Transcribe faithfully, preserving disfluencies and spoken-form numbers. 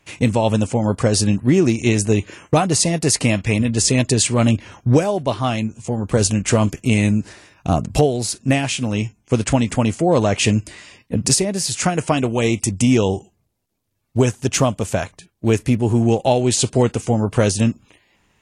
involving the former president really is the Ron DeSantis campaign, and DeSantis running well behind former President Trump in uh, the polls nationally for the twenty twenty-four election. DeSantis is trying to find a way to deal with the Trump effect, with people who will always support the former president